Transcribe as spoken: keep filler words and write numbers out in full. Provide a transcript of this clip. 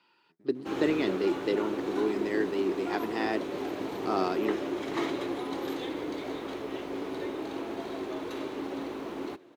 But then again, they they don't have a goalie in there. They they haven't had, uh, you know